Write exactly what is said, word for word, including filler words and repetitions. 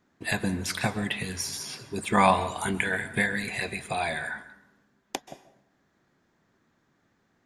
Evans covered his withdrawal under very heavy fire.